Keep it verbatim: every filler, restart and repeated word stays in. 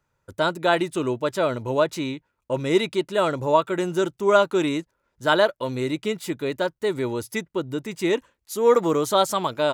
भारतांत गाडी चलोवपाच्या अणभवाची अमेरिकेंतल्या अणभवाकडेन जर तुळा करीत जाल्यार अमेरिकेंत शिकयतात ते वेवस्थीत पद्दतीचेर चड भरवंसो आसा म्हाका.